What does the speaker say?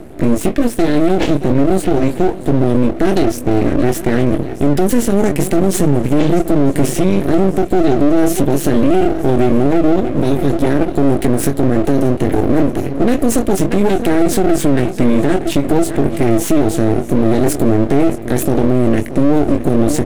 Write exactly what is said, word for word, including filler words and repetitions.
principios de año y también nos lo dijo como a mitades de este año. Entonces ahora que estamos en noviembre, como que sí hay un poco de dudas si va a salir o de nuevo va a fallar, como que nos he comentado anteriormente. Una cosa positiva que hay sobre su inactividad, chicos, porque sí, o sea, como ya les comenté, ha estado muy inactivo y cuando se